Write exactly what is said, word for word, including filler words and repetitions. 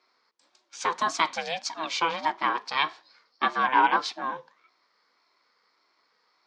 Certains satellites ont changé d'opérateur avant leur lancement.